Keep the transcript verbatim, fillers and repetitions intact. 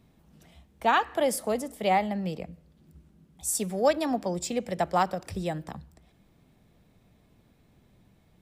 Как происходит в реальном мире? Сегодня мы получили предоплату от клиента.